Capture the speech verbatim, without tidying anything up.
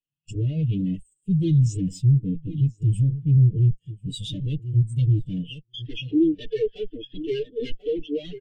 Joie et la fidélisation d'un public toujours plus nombreux. M. Chabot en dit davantage. Ce que je trouve intéressant, c'est aussi que la Côte-Joie